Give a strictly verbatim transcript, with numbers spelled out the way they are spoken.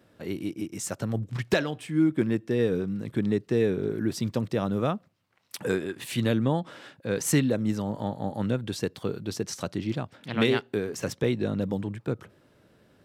et, et, et certainement beaucoup plus talentueux que ne l'était, euh, que ne l'était euh, le think tank Terra Nova. Euh, finalement, euh, c'est la mise en, en, en œuvre de cette, de cette stratégie-là. Alors, Mais a... euh, ça se paye d'un abandon du peuple.